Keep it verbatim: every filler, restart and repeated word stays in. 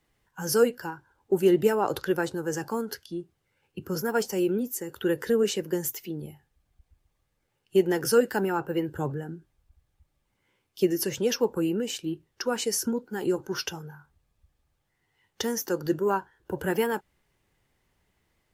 A Zojka uwielbiała odkrywać nowe zakątki i poznawać tajemnice, które kryły się w gęstwinie. Jednak Zojka miała pewien problem. Kiedy coś nie szło po jej myśli, czuła się smutna i opuszczona. Często, gdy była poprawiana